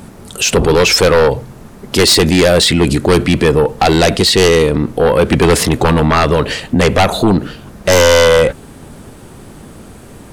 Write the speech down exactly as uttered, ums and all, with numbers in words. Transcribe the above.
στο ποδόσφαιρο και σε διασυλλογικό επίπεδο αλλά και σε επίπεδο εθνικών ομάδων να υπάρχουν ε,